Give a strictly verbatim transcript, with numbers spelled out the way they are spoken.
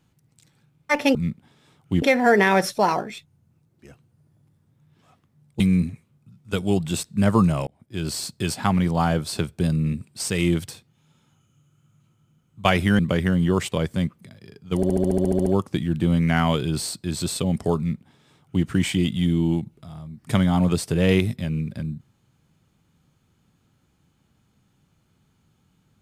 I can we give her now is flowers. Yeah. Thing that we'll just never know is is how many lives have been saved by hearing by hearing your story. I think the work that you're doing now is is just so important. We appreciate you um, coming on with us today and and